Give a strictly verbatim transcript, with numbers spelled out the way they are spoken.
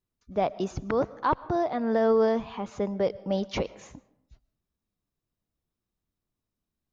that is both upper and lower Heisenberg matrix.